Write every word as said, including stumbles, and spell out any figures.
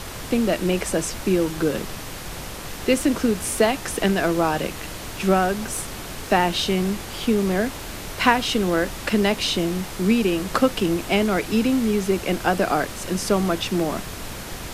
thing that makes us feel good. This includes sex and the erotic, drugs, fashion, humor, passion work, connection, reading, cooking, and or eating, music, and other arts, and so much more.